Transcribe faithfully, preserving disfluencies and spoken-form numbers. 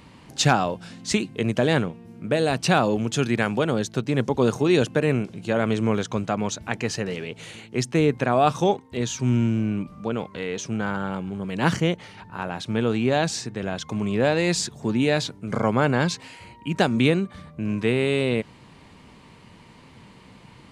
Ciao. Sí, en italiano. Bella ciao. Muchos dirán, bueno, esto tiene poco de judío, esperen que ahora mismo les contamos a qué se debe. Este trabajo es un, bueno, es una, un homenaje a las melodías de las comunidades judías romanas y también de